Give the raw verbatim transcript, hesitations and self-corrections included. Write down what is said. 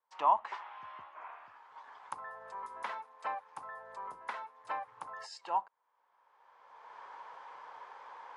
Stock? Stock?